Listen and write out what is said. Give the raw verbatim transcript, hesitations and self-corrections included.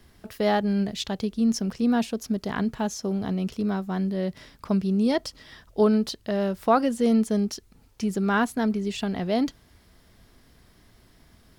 werden Strategien zum Klimaschutz mit der Anpassung an den Klimawandel kombiniert und äh, vorgesehen sind diese Maßnahmen, die Sie schon erwähnt